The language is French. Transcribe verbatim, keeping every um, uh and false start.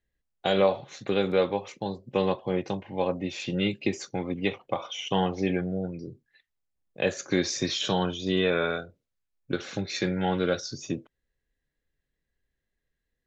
Alors, faudrait d'abord, je pense, dans un premier temps, pouvoir définir qu'est-ce qu'on veut dire par changer le monde. Est-ce que c'est changer euh, le fonctionnement de la société?